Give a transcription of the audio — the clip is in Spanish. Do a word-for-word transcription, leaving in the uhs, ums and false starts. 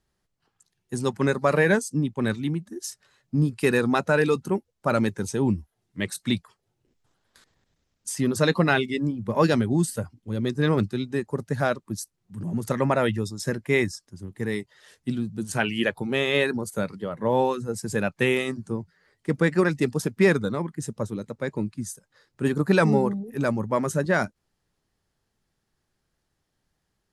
Es no poner barreras, ni poner límites, ni querer matar el otro para meterse uno. Me explico. Si uno sale con alguien y, oiga, me gusta, obviamente en el momento de cortejar, pues uno va a mostrar lo maravilloso de ser que es. Entonces uno quiere ilu- salir a comer, mostrar, llevar rosas, ser atento, que puede que con el tiempo se pierda, ¿no? Porque se pasó la etapa de conquista. Pero yo creo que el amor, Ujú. el amor va más allá.